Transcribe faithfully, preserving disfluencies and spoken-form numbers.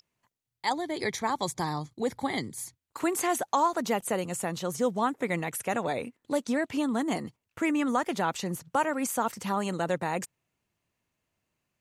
Elevate your travel style with Quince. Quince has all the jet-setting essentials you'll want for your next getaway, like European linen, premium luggage options, buttery soft Italian leather bags.